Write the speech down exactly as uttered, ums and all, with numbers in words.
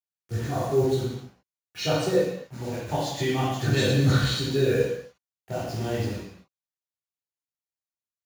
They can't afford to shut it. Well, it costs too much to do it. Too much to do it. That's amazing.